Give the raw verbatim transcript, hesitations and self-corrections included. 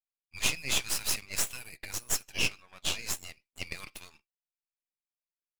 Мужчина, еще совсем не старый, казался отрешенным от жизни и мертвым.